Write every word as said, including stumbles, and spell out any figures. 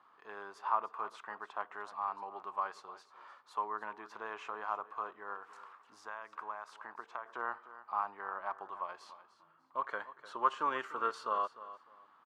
is how to put screen protectors on mobile devices. So what we're going to do today is show you how to put your Zagg glass screen protector on your Apple device. Okay, so what you'll need for this uh,